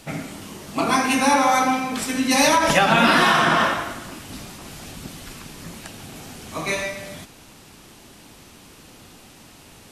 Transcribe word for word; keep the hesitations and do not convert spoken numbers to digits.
Menang kita lawan Sriwijaya? Ya, menang. Oke.